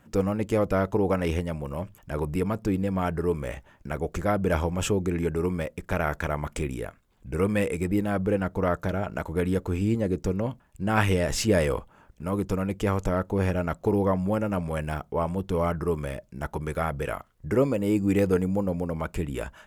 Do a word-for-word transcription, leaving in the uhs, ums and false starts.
Tono nĩ kĩahotaga kũrũga na ihenya mũno na gũthiĩ matũ-inĩ ma ndũrũme na gũkĩgambĩra ho macũngĩrĩrio ndũrũme ĩkarakara makĩria. Ndũrũme ĩgĩthiĩ na mbere na kũrakara na kũgeria kũhihinya gĩtono na hĩa ciayo, no gĩtono nĩ kĩahotaga kwehera na kũrũga mwena na mwena wa mũtwe wa ndũrũme na kũmĩgambĩra. Ndũrũme nĩ ĩiguire thoni mũno mũno makĩria